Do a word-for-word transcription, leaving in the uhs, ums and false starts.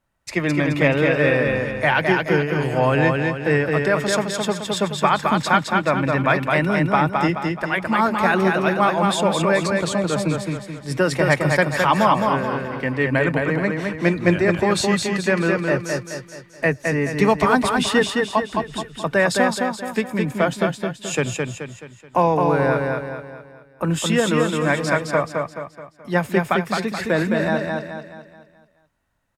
skal vel man kalde ærke-rolle. Og derfor så var det kontakt med dig, men den var ikke andet end bare det. Der var ikke meget kærlighed, der var ikke meget omsorg. Nu er jeg ikke sådan en person, der sådan, i stedet skal have konstant krammer om. Igen, det er et malleproblem, ikke? Men, men det jeg prøver at sige, det der med, at, at det var bare en speciel oplevelse. Og da jeg så fik min første søn, og... Og nu siger jeg noget, som jeg ikke har sagt så. Jeg fik faktisk lidt kvalme af